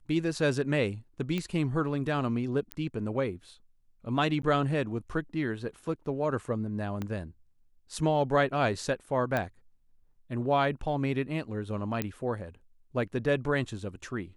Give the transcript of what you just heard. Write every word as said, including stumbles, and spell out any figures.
Be this as it may, the beast came hurtling down on me lip deep in the waves, a mighty brown head with pricked ears that flicked the water from them now and then, small bright eyes set far back, and wide palmated antlers on a mighty forehead, like the dead branches of a tree.